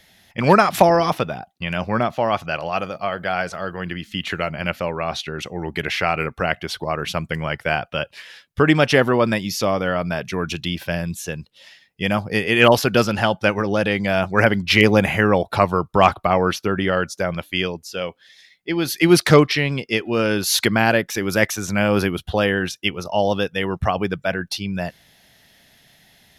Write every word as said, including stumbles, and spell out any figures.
And we're not far off of that. You know, we're not far off of that. A lot of the, our guys are going to be featured on N F L rosters, or will get a shot at a practice squad or something like that. But pretty much everyone that you saw there on that Georgia defense. And, you know, it, it also doesn't help that we're letting, uh, we're having Jalen Harrell cover Brock Bowers thirty yards down the field. So it was, it was coaching. It was schematics. It was X's and O's. It was players. It was all of it. They were probably the better team that